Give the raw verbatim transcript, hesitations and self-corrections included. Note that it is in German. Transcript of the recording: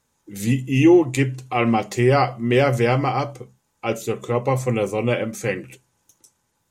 Wie Io gibt Amalthea mehr Wärme ab, als der Körper von der Sonne empfängt.